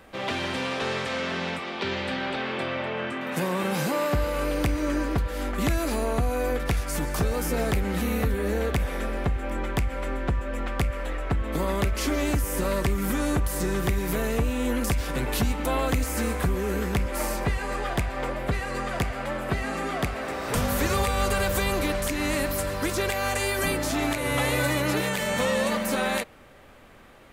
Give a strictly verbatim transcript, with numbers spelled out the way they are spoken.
Wanna hold your heart so close I can hear it. Wanna trace all the roots of your veins and keep all your secrets. Feel the world at our fingertips, reaching out.